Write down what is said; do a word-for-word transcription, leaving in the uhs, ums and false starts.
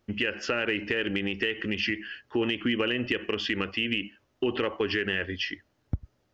piazzare i termini tecnici con equivalenti approssimativi o troppo generici.